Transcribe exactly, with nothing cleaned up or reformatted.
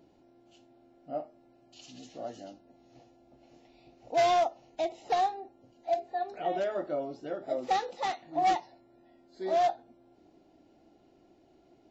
Oh, let me try again. Well, it's some, it's sometimes. Oh, there it goes. There it goes. Sometimes. Well, see. Well,